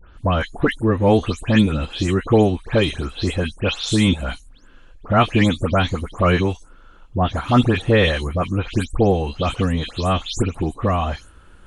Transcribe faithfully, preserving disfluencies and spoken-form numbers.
By a quick revolt of tenderness he recalled Kate as he had just seen her, crouching at the back of the cradle, like a hunted hare with uplifted paws uttering its last pitiful cry.